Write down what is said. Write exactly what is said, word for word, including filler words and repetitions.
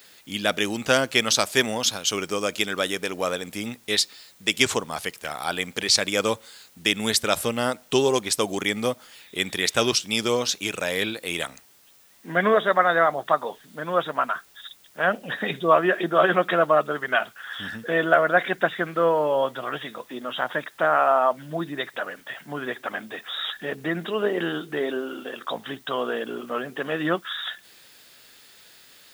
Y la pregunta que nos hacemos, sobre todo aquí en el Valle del Guadalentín, es ¿de qué forma afecta al empresariado de nuestra zona todo lo que está ocurriendo entre Estados Unidos, Israel e Irán? Menuda semana llevamos, Paco, menuda semana. ¿Eh? Y todavía y todavía nos queda para terminar. Uh-huh. Eh, la verdad es que está siendo terrorífico y nos afecta muy directamente, muy directamente. Eh, dentro del, del, del conflicto del Oriente Medio,